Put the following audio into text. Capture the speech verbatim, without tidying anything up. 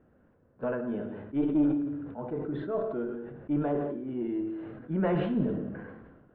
dans l'avenir. Et, et en quelque sorte, ima, et, imagine